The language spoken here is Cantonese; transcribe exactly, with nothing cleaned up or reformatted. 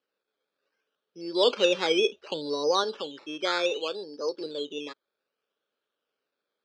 如果佢喺銅鑼灣松士街搵唔到便利店買